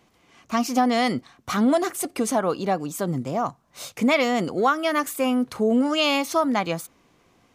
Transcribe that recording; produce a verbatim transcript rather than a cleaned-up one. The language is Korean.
당시 저는 방문학습 교사로 일하고 있었는데요. 그날은 오 학년 학생 동우의 수업 날이었어요.